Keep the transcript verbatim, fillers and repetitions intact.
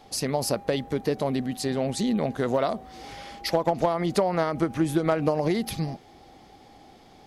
Forcément, ça paye peut-être en début de saison aussi, donc euh, voilà. Je crois qu'en première mi-temps, on a un peu plus de mal dans le rythme.